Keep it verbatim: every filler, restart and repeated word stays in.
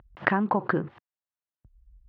韓国